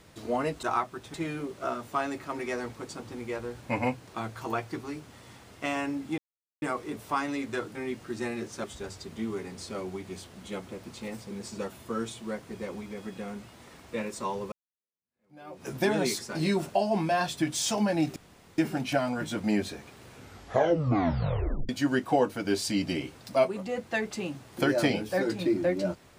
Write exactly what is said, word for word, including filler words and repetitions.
wanted the opportunity to uh, finally come together and put something together mm-hmm. uh, collectively, and you know, it finally the opportunity presented itself to us to do it, and so we just jumped at the chance. And this is our first record that we've ever done that it's all about. Now, there's really you've all mastered so many different genres of music. How many did you record for this C D? Uh, we did thirteen. Thirteen. Yeah, thirteen. thirteen. thirteen. Yeah.